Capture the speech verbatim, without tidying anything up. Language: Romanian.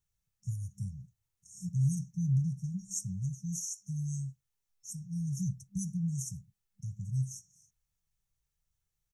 Republicanismul a fost s-a auzit pe Dumnezeu. Dacă vreți,